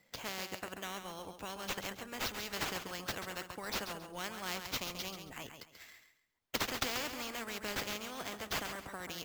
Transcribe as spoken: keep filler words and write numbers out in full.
keg of a novel follows the infamous Reva siblings over the course of a one life-changing night. It's the day of Nina Reba's annual end-of-summer party,